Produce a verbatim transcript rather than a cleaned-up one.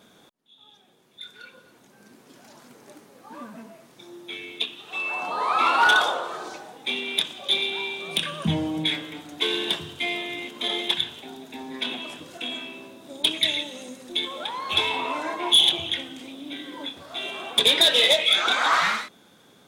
ठीक है जी।